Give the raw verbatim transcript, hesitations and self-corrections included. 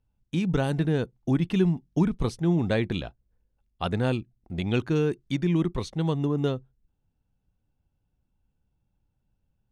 ഈ ബ്രാൻഡിന് ഒരിക്കലും ഒരു പ്രശ്നവും ഉണ്ടായിട്ടില്ല, അതിനാൽ നിങ്ങൾക്ക് ഇതിൽ ഒരു പ്രശ്നം വന്നുവെന്ന്